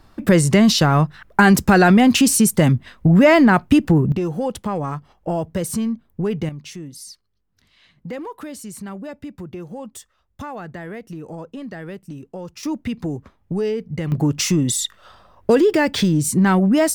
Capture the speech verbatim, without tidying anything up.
presidential and parliamentary system where na people dey hold power or person wey dem choose. Democracies na where people dey hold power directly or indirectly or through people wey dem go choose. Oligarchies na where